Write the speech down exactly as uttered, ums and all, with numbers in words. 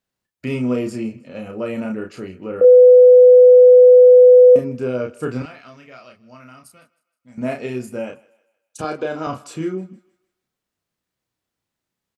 being lazy and laying under a tree, literally. And uh, for tonight, I only got like one announcement, and that is that Todd Benhoff two